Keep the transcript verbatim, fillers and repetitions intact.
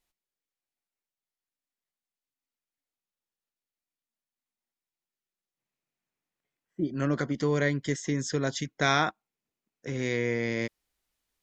Sì, non ho capito ora in che senso la città. E